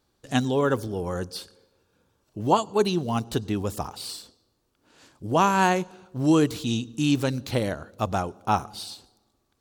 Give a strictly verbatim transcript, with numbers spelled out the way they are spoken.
and Lord of Lords, what would he want to do with us? Why would he even care about us?